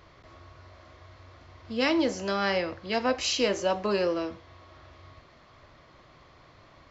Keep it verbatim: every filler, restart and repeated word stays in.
я не знаю я вообще забыла